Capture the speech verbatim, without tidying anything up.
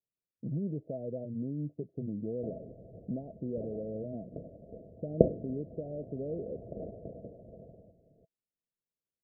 You decide our means fits into your life, not the other way around. Sign up for your trial today at